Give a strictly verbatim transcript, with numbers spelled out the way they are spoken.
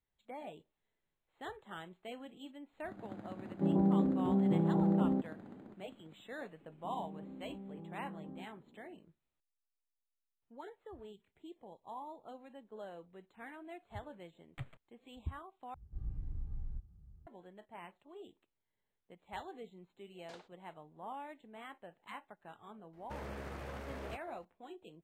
day. Sometimes they would even circle over the ping-pong ball in a helicopter, making sure that the ball was safely traveling downstream. Once a week, people all over the globe would turn on their televisions to see how far they traveled in the past week. The television studios would have a large map of Africa on the wall with an arrow pointing